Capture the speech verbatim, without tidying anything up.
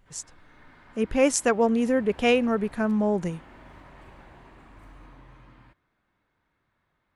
a paste that will neither decay nor become moldy.